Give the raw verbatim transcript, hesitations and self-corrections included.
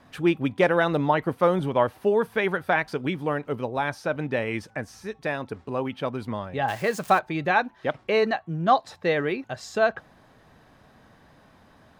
Each week, we get around the microphones with our four favorite facts that we've learned over the last seven days and sit down to blow each other's minds. Yeah, here's a fact for you, Dad. Yep. In knot theory, a circle...